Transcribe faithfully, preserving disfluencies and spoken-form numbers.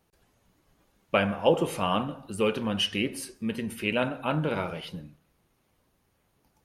Beim Autofahren sollte man stets mit den Fehlern anderer rechnen.